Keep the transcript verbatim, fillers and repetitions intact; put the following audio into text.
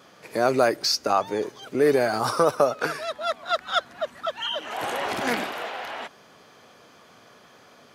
Yeah, I'm like, stop it. Lay down.